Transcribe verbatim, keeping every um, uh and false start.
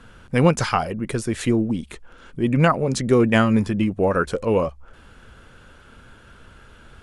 They want to hide because they feel weak. They do not want to go down into deep water to Oa.